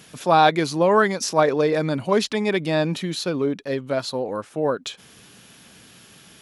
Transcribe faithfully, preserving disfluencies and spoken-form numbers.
The flag is lowering it slightly and then hoisting it again to salute a vessel or fort.